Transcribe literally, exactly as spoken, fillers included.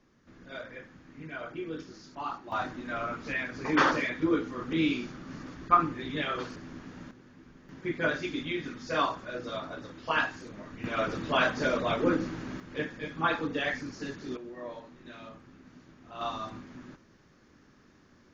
uh, if, you know, he was the spotlight, you know what I'm saying? So he was saying, do it for me, come to, you know, because he could use himself as a as a platform, you know, as a plateau. Like, what if, if Michael Jackson said to the world, you know, um,